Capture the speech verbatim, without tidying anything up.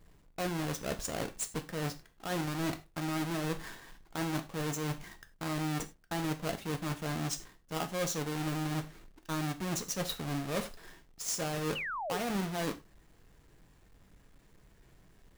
on those websites, because I'm on it and I know I'm not crazy, and I know quite a few of my friends that have also been on them and been successful in love. So I am in hope